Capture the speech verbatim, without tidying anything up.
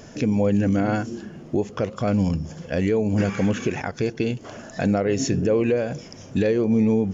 وإنما وفق القانون. اليوم هناك مشكل حقيقي أن رئيس الدولة لا يؤمن